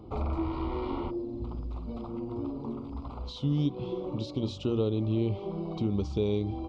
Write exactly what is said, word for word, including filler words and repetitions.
Sweet. I'm just gonna strut on in here, doing my thing.